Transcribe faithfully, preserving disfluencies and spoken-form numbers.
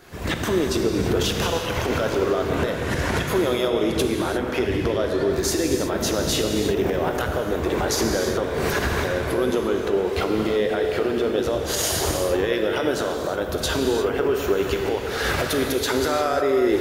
태풍이 지금 몇십 팔 호 태풍까지 올라왔는데 태풍 영향으로 이쪽이 많은 피해를 입어가지고 이제 쓰레기가 많지만 지역민들이 매우 안타까운 면들이 많습니다. 그래서 에, 그런 점을 또 경계, 아니 그런 점에서 어, 여행을 하면서 많은 또 참고를 해볼 수가 있겠고, 아, 저기 또 장사리